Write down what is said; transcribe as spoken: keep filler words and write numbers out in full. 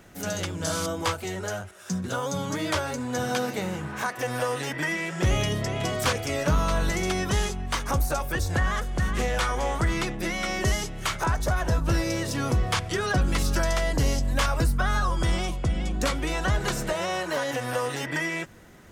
Flame, now I'm walking up, lone rewriting again. I can only be me, take it or leave it. I'm selfish now, and I won't repeat it. I tried to please you, you left me stranded. Now it's about me, done being understanding. I can only be